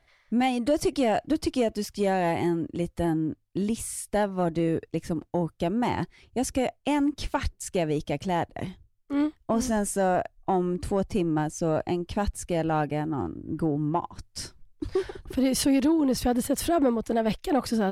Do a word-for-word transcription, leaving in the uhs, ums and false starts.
Men då tycker jag, då tycker jag att du ska göra en liten lista vad du liksom orkar med. Jag ska en kvart ska jag vika kläder. Mm. Och sen så om två timmar så en kvart ska jag laga någon god mat. För det är så ironiskt, för jag hade sett fram emot den här veckan också så här,